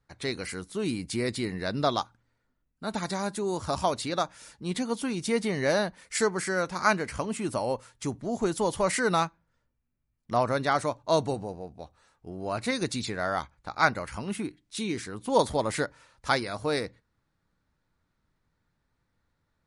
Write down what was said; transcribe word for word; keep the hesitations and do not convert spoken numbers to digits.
这个是最接近人的了。那大家就很好奇了，你这个最接近人，是不是他按着程序走就不会做错事呢？老专家说，哦不不不不，我这个机器人啊，他按照程序，即使做错了事，他也会